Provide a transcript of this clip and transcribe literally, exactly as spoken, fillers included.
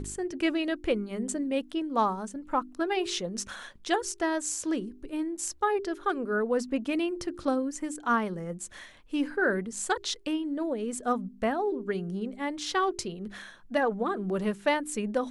and giving opinions and making laws and proclamations, just as sleep, in spite of hunger, was beginning to close his eyelids, he heard such a noise of bell-ringing and shouting that one would have fancied the